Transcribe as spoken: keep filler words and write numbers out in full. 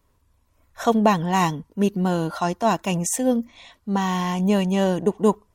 Không bảng lảng, mịt mờ khói tỏa cành sương, mà nhờ nhờ đục đục,